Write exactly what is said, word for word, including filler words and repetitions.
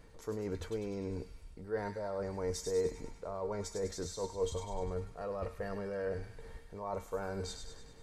for me between Grand Valley and Wayne State. Uh, Wayne State is so close to home, and I had a lot of family there and a lot of friends.